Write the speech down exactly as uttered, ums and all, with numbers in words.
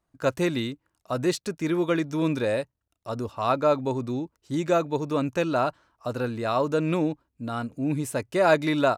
ಕಥೆಲಿ ಅದೆಷ್ಟ್ ತಿರುವುಗಳಿದ್ವೂಂದ್ರೆ ಅದು ಹಾಗಾಗ್ಬಹುದು ಹೀಗಾಗ್ಬಹುದು ಅಂತೆಲ್ಲ ಅದ್ರಲ್ಯಾವ್ದನ್ನೂ ನಾನ್ ಊಹಿಸಕ್ಕೇ ಆಗ್ಲಿಲ್ಲ.